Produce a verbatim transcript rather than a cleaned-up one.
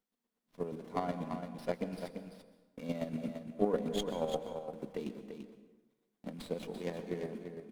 for the time and seconds, seconds, and, and or install the date, date. And so that's what we have here.